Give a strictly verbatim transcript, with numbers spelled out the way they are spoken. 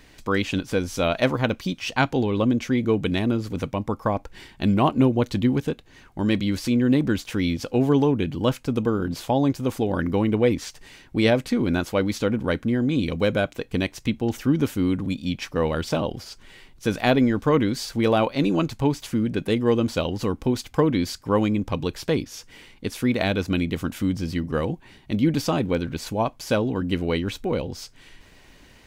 Inspiration, it says, uh, ever had a peach, apple, or lemon tree go bananas with a bumper crop and not know what to do with it? Or maybe you've seen your neighbor's trees overloaded, left to the birds, falling to the floor and going to waste. We have too, and that's why we started Ripe Near Me, a web app that connects people through the food we each grow ourselves. It says, adding your produce, we allow anyone to post food that they grow themselves or post produce growing in public space. It's free to add as many different foods as you grow, and you decide whether to swap, sell, or give away your spoils.